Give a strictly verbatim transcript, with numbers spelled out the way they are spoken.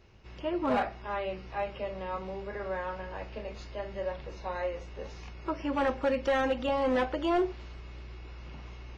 Okay, well, but I I can now move it around and I can extend it up as high as this. Okay, want to put it down again and up again?